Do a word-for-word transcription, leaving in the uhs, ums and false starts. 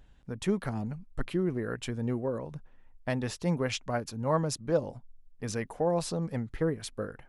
The toucan, peculiar to the New World, and distinguished by its enormous bill, is a quarrelsome, imperious bird.